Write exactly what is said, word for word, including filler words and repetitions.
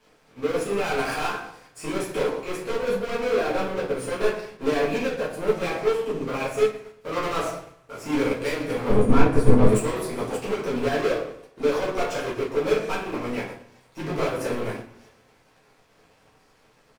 no es una alajá, sino es todo. Que esto no es bueno le haga a una persona, le ayuda a personas de acostumbrarse, no nada más así de repente, uno los martes o uno los jueves, sino acostúmbrate diario, mejor para comer pan en la mañana, tipo para desayunar.